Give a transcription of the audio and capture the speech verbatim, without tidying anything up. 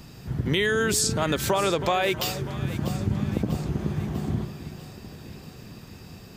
Mirrors on the front of the bike.